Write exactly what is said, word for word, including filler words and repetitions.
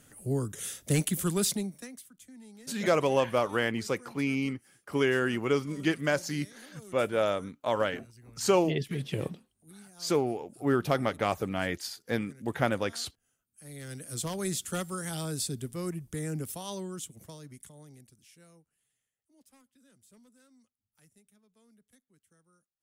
org. Thank you for listening. Thanks for tuning in. So you got to love about Rand. He's like clean, clear. He doesn't get messy. But um, all right. So he's pretty chilled. So we were talking about Gotham Knights, and we're kind of like. And as always, Trevor has a devoted band of followers who will probably be calling into the show, and we'll talk to them. Some of them, I think, have a bone to pick with Trevor.